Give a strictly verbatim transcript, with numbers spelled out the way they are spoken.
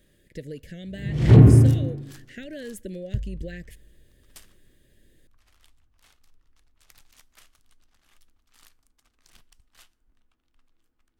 actively combat? And if so, how does the Milwaukee Black